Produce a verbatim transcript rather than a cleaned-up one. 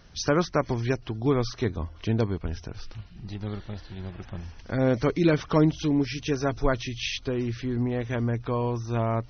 Starosta powiatu górowskiego. Dzień dobry, panie starosto. Dzień dobry państwu, dzień dobry panu. E, to ile w końcu musicie zapłacić tej firmie Chemeko za